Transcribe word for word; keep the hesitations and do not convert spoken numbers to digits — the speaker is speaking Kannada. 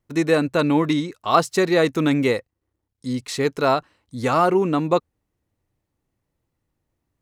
ಬೆಳ್ದಿದೆ ಅಂತ ನೋಡಿ ಆಶ್ಚರ್ಯ ಆಯ್ತು ನಂಗೆ. ಈ ಕ್ಷೇತ್ರ ಯಾರೂ ನಂಬಕ್